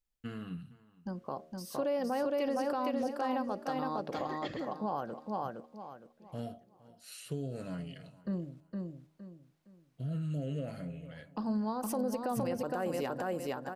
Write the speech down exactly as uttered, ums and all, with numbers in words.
うん。なんか、それ迷ってる時間もったいなかったなとかはある、はある、はある。あ、そうなんや。うん、うん、うん。あんま思わへん、俺。あ、ほんまその時間もやっぱ大事や、大事やな。